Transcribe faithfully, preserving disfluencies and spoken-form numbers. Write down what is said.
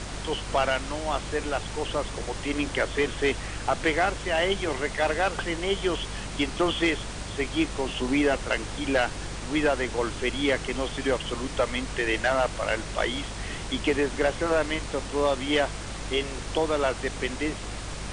para no hacer las cosas como tienen que hacerse, apegarse a ellos, recargarse en ellos y entonces seguir con su vida tranquila, vida de golfería que no sirve absolutamente de nada para el país y que desgraciadamente todavía en todas las dependencias